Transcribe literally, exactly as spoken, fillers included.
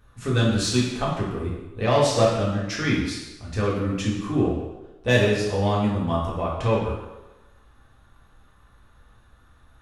For them to sleep comfortably, they all slept under trees until it grew too cool, that is, along in the month of October.